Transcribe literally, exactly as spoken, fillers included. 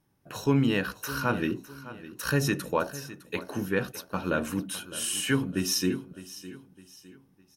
La première travée, très étroite, est couverte par la voûte surbaissée